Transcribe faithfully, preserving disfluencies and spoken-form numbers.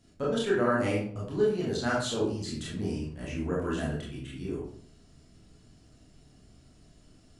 But, Mister Darnay, oblivion is not so easy to me as you represent it to be to you.